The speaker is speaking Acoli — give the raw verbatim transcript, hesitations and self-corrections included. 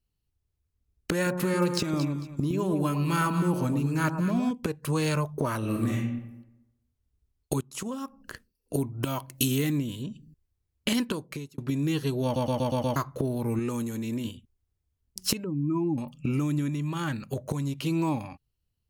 Pe atwero cam nio wang ma moko ni ngat mo pe twero kwalone. Ocwak odok iye ni ento kec biniki woko akuru lonyo ni ni. Ci dong nongo lonyo ni man okonyi ki ngo?